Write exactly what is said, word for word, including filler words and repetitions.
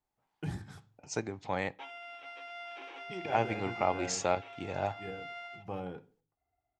That's a good point. Driving would probably suck, yeah. Yeah, but